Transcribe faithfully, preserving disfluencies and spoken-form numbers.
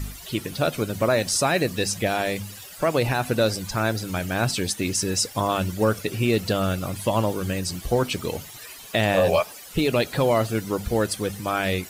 keep in touch with him, but I had cited this guy probably half a dozen times in my master's thesis on work that he had done on faunal remains in Portugal. And oh, wow. he had like co-authored reports with my